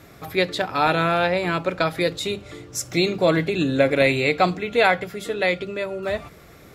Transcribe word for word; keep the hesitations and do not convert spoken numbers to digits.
काफ़ी अच्छा आ रहा है। यहाँ पर काफ़ी अच्छी स्क्रीन क्वालिटी लग रही है। कम्प्लीटली आर्टिफिशियल लाइटिंग में हूँ मैं।